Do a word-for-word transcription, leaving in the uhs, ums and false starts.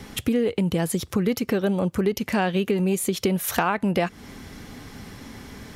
Spiel, in der sich Politikerinnen und Politiker regelmäßig den Fragen der